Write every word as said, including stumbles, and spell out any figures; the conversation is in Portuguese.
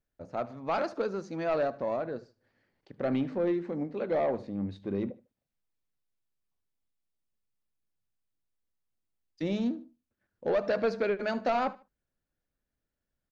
sabe? Várias coisas assim meio aleatórias, que pra mim foi, foi muito legal, assim, eu misturei. Sim, ou até para experimentar.